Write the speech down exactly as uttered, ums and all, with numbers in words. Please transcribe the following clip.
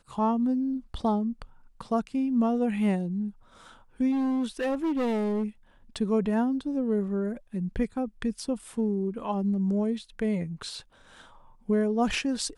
common, plump, clucky mother hen who used every day to go down to the river and pick up bits of food on the moist banks, where luscious